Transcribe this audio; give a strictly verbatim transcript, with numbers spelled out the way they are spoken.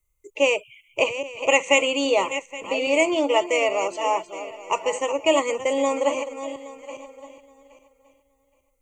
que eh, preferiría vivir en Inglaterra, o sea, a pesar de que la gente en Londres es